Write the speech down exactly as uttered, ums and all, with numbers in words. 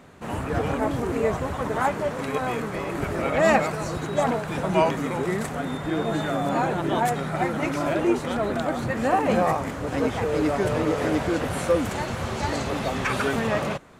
Ja, dan gaan we eerst nog maar eruit. Echt? Ja. Hij heeft niks te verliezen, zo. Nee. En je kunt het persoon.